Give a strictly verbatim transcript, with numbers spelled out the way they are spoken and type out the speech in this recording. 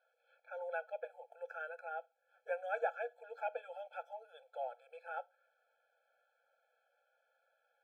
ทางโรงแรมก็เป็นห่วงคุณลูกค้านะครับอย่างน้อยอยากให้คุณลูกค้าไปดูห้องพักห้องอื่นก่อนดีไหมครับ